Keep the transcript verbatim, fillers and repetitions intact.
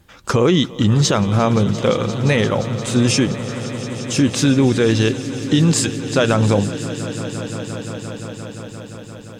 可以影响他们的内容资讯，去置入这些因子在当中。